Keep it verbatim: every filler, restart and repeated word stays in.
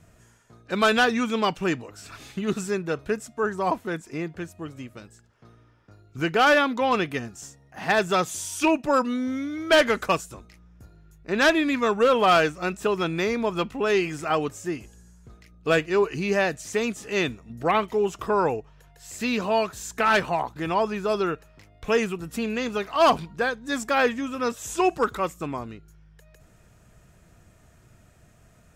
Am I not using my playbooks? I'm using the Pittsburgh's offense and Pittsburgh's defense. The guy I'm going against has a super mega custom. And I didn't even realize until the name of the plays I would see. Like, it, he had Saints in, Broncos curl, Seahawks Skyhawk, and all these other plays with the team names. Like, oh, that this guy is using a super custom on me.